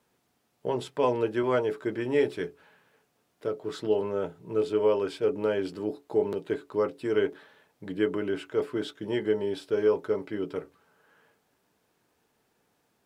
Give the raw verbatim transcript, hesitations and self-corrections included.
Он спал на диване в кабинете, так условно называлась одна из двух комнат их квартиры, где были шкафы с книгами и стоял компьютер.